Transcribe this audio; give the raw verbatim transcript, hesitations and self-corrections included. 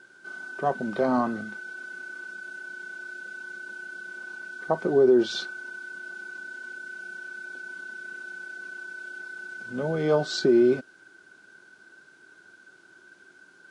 drop them down. Drop it where there's no E L C.